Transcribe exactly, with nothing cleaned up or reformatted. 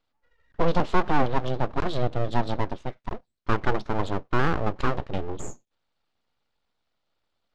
Ús del foc als llocs adequats i utilitzats a aquest efecte, tal com estableix el pla local de cremes.